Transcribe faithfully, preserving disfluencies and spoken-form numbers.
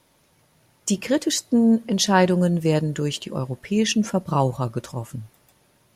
Die kritischsten Entscheidungen werden durch die europäischen Verbraucher getroffen.